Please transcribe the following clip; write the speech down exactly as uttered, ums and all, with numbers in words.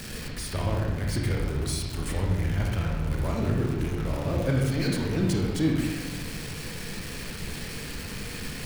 Star Mexico was performing at halftime. I'm like, wow, they're really doing it all up. And the fans were into it too.